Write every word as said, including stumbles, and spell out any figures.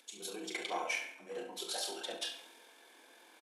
He was a lunatic at large and made an unsuccessful attempt.